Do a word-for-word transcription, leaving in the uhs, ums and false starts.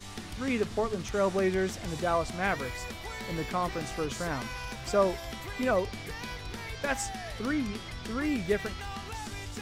three the Portland Trailblazers and the Dallas Mavericks in the conference first round. So, you know, that's three three different